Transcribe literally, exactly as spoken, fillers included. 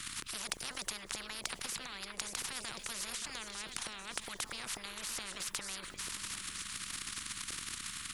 and evidently made up his mind that further opposition on my part would be of no service to me.